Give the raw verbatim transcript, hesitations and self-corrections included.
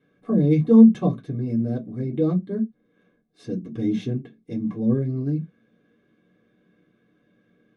"Pray don't talk to me in that way, doctor," said the patient imploringly.